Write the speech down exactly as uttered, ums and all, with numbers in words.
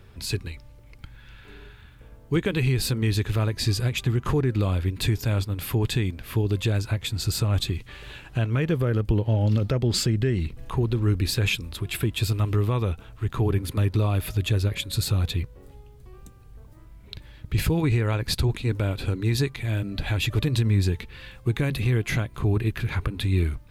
Sydney. We're going to hear some music of Alex's actually recorded live in two thousand fourteen for the Jazz Action Society and made available on a double C D called the Ruby Sessions, which features a number of other recordings made live for the Jazz Action Society. Before we hear Alex talking about her music and how she got into music, we're going to hear a track called It Could Happen to You.